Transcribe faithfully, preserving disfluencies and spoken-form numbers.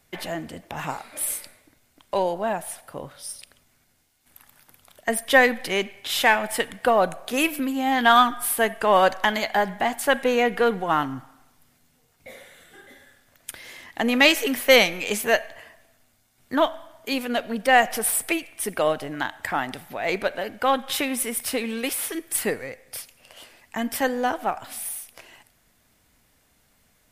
gendered perhaps, or worse, of course. As Job did, shout at God, give me an answer, God, and it had better be a good one. And the amazing thing is that not even that we dare to speak to God in that kind of way, but that God chooses to listen to it and to love us.